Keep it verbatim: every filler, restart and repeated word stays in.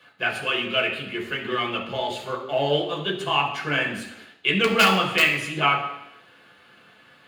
That's why you got to keep your finger on the pulse for all of the top trends in the realm of fantasy hockey.